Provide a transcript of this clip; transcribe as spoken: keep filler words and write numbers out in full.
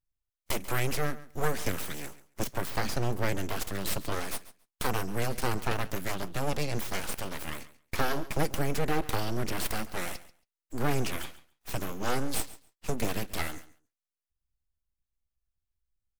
At Grainger, we're here for you with professional-grade industrial supplies, count on real-time product availability and fast delivery. Call click Grainger dot com or just stop by. Grainger, for the ones who get it done.